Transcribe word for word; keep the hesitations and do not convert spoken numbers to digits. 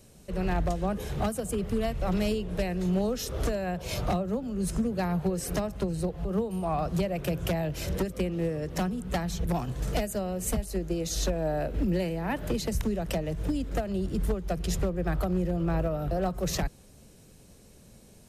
Donában van az az épület, amelyikben most a Romulus Glugához tartozó roma gyerekekkel történő tanítás van. Ez a szerződés lejárt, és ezt újra kellett újítani. Itt voltak kis problémák, amiről már a lakosság